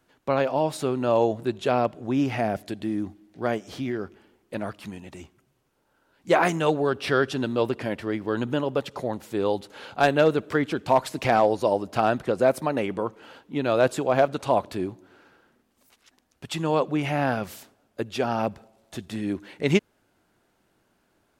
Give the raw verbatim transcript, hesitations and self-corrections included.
but I also know the job we have to do right here in our community. Yeah, I know we're a church in the middle of the country. We're in the middle of a bunch of cornfields. I know the preacher talks to cows all the time because that's my neighbor. You know, that's who I have to talk to. But you know what? We have a job to do. And he